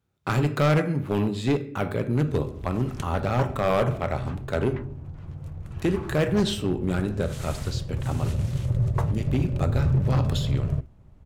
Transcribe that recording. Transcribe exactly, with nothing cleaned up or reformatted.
اہلکارن ووٚن زِ اگر نہٕ بہٕ پنُن آدھار کارڈ فراہم کرٕ تیٚلہِ کرِ نہٕ سُہ میانہِ درخاستس پٮ۪ٹھ عمل۔ مےٚ پیٚیہِ پگاہ واپس یُن۔